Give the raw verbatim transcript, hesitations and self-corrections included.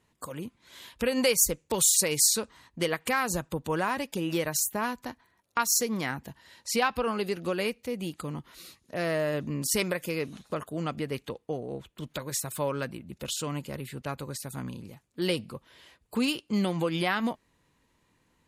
prendesse possesso della casa popolare che gli era stata assegnata. Si aprono le virgolette e dicono eh, sembra che qualcuno abbia detto oh, tutta questa folla di, di persone che ha rifiutato questa famiglia. Leggo: qui non vogliamo